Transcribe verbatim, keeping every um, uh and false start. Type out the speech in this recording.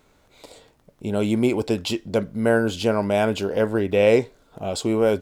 You know, you meet with the the Mariners general manager every day. Uh, so we had